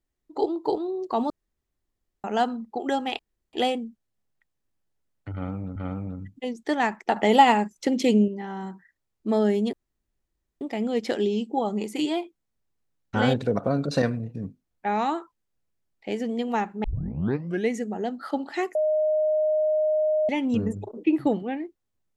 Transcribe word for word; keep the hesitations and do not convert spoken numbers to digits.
cũng cũng có một Bảo Lâm cũng đưa mẹ lên. À, à. Tức là tập đấy là chương trình uh, mời những, những cái người trợ lý của nghệ sĩ ấy À, lên tôi đọc đó có xem. đó. Thế dừng nhưng mà mẹ với lên giường Bảo Lâm không khác, là nhìn Ừ. kinh khủng luôn ấy.